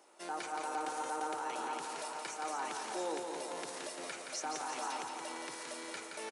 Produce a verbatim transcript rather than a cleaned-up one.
Вставай, вставай, пол, вставай.